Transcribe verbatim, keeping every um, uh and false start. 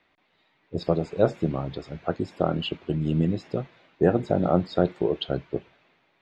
Es war das erste Mal, dass ein pakistanischer Premierminister während seiner Amtszeit verurteilt wurde.